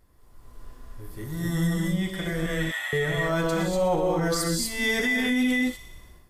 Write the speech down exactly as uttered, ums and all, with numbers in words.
Veni, Creator Spirit,